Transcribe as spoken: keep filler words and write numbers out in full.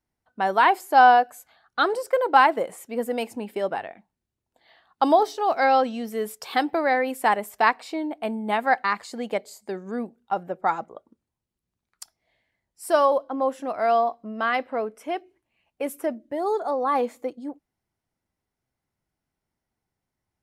My life sucks. I'm just gonna buy this because it makes me feel better. Emotional Earl uses temporary satisfaction and never actually gets to the root of the problem. So, Emotional Earl, my pro tip is to build a life that you